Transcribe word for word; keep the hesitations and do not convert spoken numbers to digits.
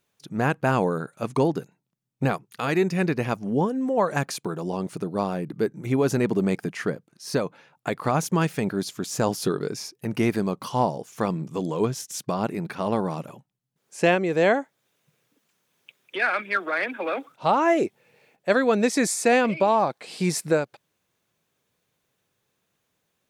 Matt Bauer of Golden. Now, I'd intended to have one more expert along for the ride, but he wasn't able to make the trip. So I crossed my fingers for cell service and gave him a call from the lowest spot in Colorado. Sam, you there? Yeah, I'm here, Ryan. Hello. Hi. Everyone, this is Sam hey. Bach. He's the...